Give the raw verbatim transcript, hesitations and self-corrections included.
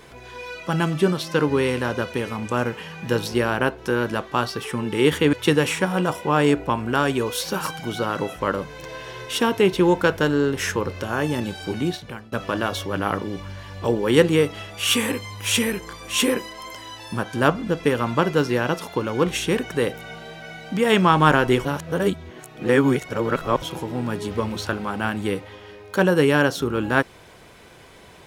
په نمجنو سترګو یې لا د پیغمبر د زیارت له پاسه شونډې ایښې چې د شاه له خوا یې په ملا یو سخت ګزار وخوړه. شاته چې وکتل شرطه یعنی پولیس ډنډه په لاس ولاړ و او ویل یې شرک شرک شرک، مطلب د پیغمبر د زیارت ښکلول شرک دی. بیا یې ماما را دې خوا سره له یوې تره ورکه څخه هم عجیبه مسلمانان یې کله د یا رسول الله